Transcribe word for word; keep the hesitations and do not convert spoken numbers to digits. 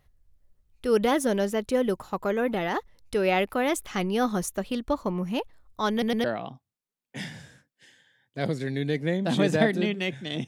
টোডা জনজাতীয় লোকসকলৰ দ্বাৰা তৈয়াৰ কৰা স্থানীয় হস্তশিল্পসমূহে অনন্য